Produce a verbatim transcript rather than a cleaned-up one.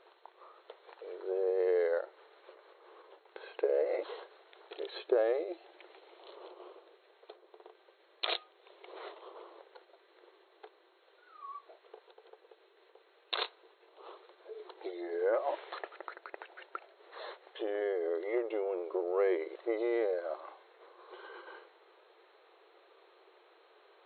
There. Stay. Okay, stay. Yeah. There, you're doing great. Yeah.